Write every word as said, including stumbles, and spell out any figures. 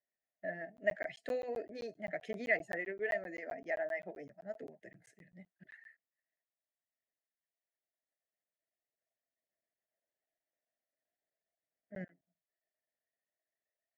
うん、なんか人になんか毛嫌いされるぐらいまではやらない方がいいのかなと思ったりもするよね。うん。